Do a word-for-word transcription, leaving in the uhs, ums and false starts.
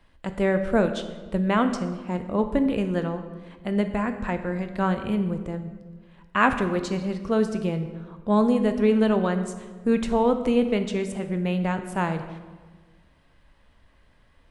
At their approach, the mountain had opened a little, and the bagpiper had gone in with them, after which it had closed again. Only the three little ones who told the adventures had remained outside.